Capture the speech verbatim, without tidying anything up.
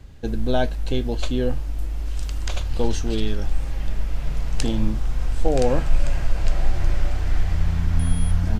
the black cable here goes with pin four, and